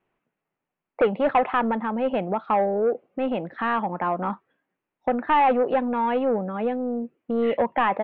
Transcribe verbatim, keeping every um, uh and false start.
สิ่งที่เขาทำมันทำให้เห็นว่าเขาไม่เห็นค่าของเราเนาะคนไข้อายุยังน้อยอยู่เนาะยังมีโอกาสจะ